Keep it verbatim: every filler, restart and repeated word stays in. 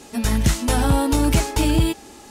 너무 깊이